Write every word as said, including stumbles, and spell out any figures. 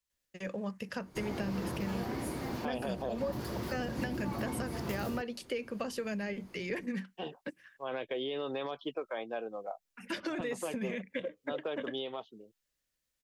って思って買ってみたんですけど、なんか思いがなんかダサくてあんまり着ていく場所がないっていうまあなんか家の寝巻きとかになるのがそうですねなんとなく見えますね。